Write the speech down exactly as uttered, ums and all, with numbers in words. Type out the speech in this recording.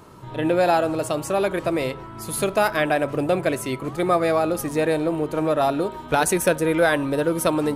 రెండు వేల ఆరు వందల సంవత్సరాల క్రితమే సుశ్రుత అండ్ ఆయన బృందం కలిసి కృత్రిమ అవయవాలు, సిజేరియన్లు, మూత్రంలో రాళ్ళు, ప్లాస్టిక్ సర్జరీలు అండ్ మెదడుకు సంబంధించిన